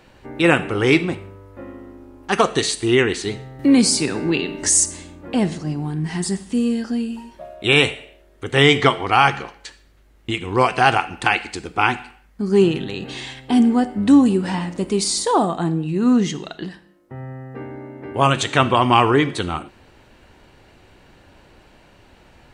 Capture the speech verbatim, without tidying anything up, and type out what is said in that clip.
You don't believe me? I got this theory, see? Monsieur Wiggs, everyone has a theory. Yeah, but they ain't got what I got. You can write that up and take it to the bank. Really? And what do you have that is so unusual? Why don't you come by my room tonight?